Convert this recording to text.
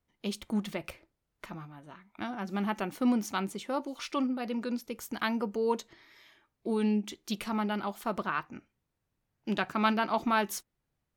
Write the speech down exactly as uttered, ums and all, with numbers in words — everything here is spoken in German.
echt gut weg, kann man mal sagen. Ne? Also man hat dann fünfundzwanzig Hörbuchstunden bei dem günstigsten Angebot und die kann man dann auch verbraten. Und da kann man dann auch mal